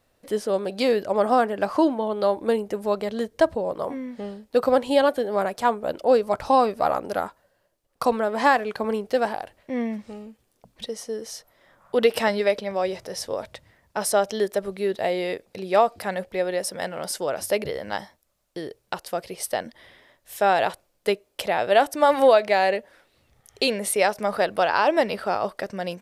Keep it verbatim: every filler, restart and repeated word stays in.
Lite så med Gud, om man har en relation med honom men inte vågar lita på honom. Mm. Då kommer man hela tiden vara i kampen. Oj, vart har vi varandra? Kommer han vara här eller kommer han inte vara här? Mm. Mm. Precis. Och det kan ju verkligen vara jättesvårt. Alltså att lita på Gud är ju, eller jag kan uppleva det som en av de svåraste grejerna i att vara kristen. För att det kräver att man vågar inse att man själv bara är människa och att man inte